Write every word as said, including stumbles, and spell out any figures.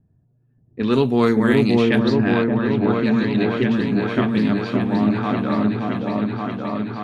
A little boy wearing a chef's hat is working in a kitchen shopping up some long hot dog.